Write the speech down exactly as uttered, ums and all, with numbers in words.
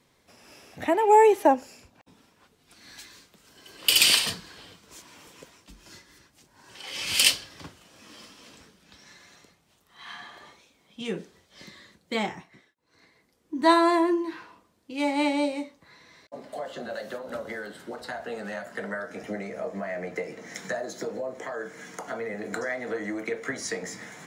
Kind of worrisome. You. There. Done. Yay. One question that I don't know here is what's happening in the African-American community of Miami-Dade. That is the one part, I mean, in granular, you would get precincts.